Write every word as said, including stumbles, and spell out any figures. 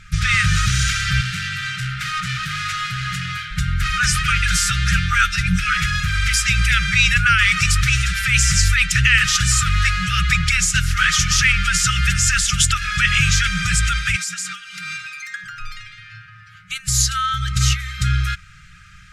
In solitude